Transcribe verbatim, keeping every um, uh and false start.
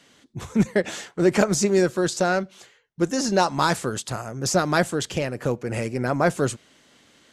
when, when they come and see me the first time. But this is not my first time. It's not my first can of Copenhagen, not my first